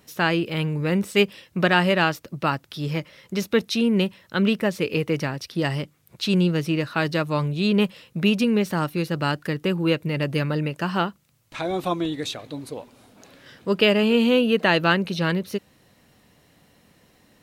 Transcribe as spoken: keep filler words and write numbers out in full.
साई एंग when से बराह रास्त बात की है, जिस पर चीन ने अमेरिका से एहतजाज किया है। चीनी वजीर खारजा वांग यी ने बीजिंग में सहाफ़ियों से बात करते हुए अपने रद्द-ए-अमल में कहा, वो कह रहे हैं ये ताइवान की जानिब से